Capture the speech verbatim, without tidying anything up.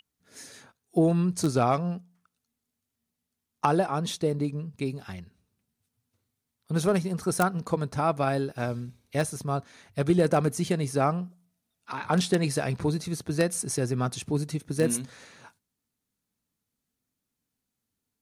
um zu sagen, alle Anständigen gegen einen. Und das fand ich einen interessanten Kommentar, weil ähm, erstes Mal, er will ja damit sicher nicht sagen, anständig ist ja eigentlich positives besetzt, ist ja semantisch positiv besetzt. Mhm.